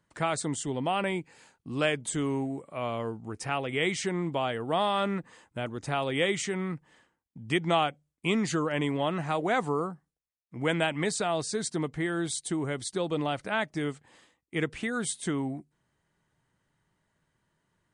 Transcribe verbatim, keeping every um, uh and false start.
Qasem Soleimani led to uh, retaliation by Iran. That retaliation did not injure anyone. However, when that missile system appears to have still been left active, it appears to